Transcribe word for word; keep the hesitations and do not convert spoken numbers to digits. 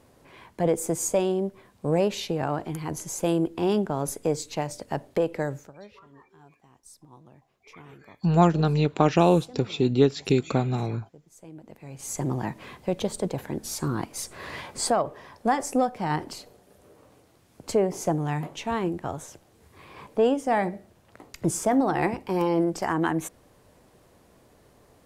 But it's the same ratio and has the same angles, it's just a bigger version of that smaller triangle. Можно мне, пожалуйста, все детские каналы? But they're very similar. They're just a different size. So let's look at two similar triangles. These are similar, and um, I'm